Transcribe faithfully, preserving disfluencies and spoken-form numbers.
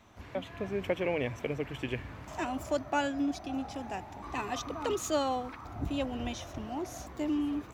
Așa să face România, sperăm să câștige. Da, în fotbal nu știi niciodată. Da, așteptăm da. să fie un meci frumos. Suntem